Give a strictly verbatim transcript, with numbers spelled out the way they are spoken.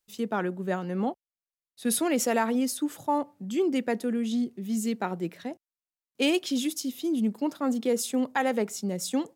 par le gouvernement, ce sont les salariés souffrant d'une des pathologies visées par décret et qui justifient d'une contre-indication à la vaccination